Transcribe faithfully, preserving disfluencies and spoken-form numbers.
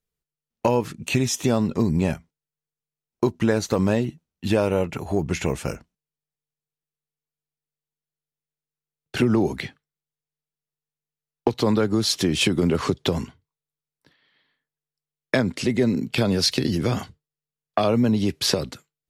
Av Christian Unge. Uppläst av mig, Gerhard Håberstorfer. Prolog. åttonde augusti tjugohundrasjutton. Äntligen kan jag skriva. Armen är gipsad.